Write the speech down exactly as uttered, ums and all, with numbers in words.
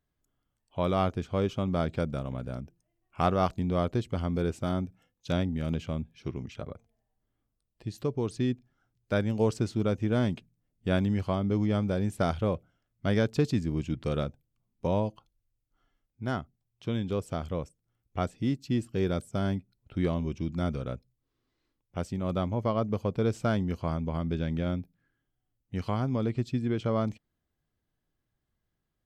حالا ارتش‌هایشان به حرکت درآمدند. هر وقت این دو ارتش به هم برسند، جنگ میانشان شروع می شود. تیستو پرسید: در این قرص صورتی رنگ، یعنی میخواهم بگویم در این صحرا، مگر چه چیزی وجود دارد؟ باغ؟ نه، چون اینجا صحراست. پس هیچ چیز غیر از سنگ توی آن وجود ندارد. پس این آدم‌ها فقط به خاطر سنگ میخواهند با هم بجنگند؟ میخواهند مالک چیزی بشوند